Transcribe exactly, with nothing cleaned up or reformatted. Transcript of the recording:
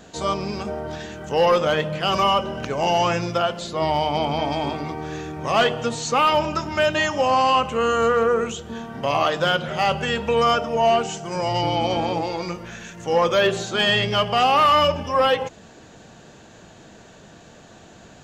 For they cannot join that song, like the sound of many waters by that happy blood-washed throne. For they sing about great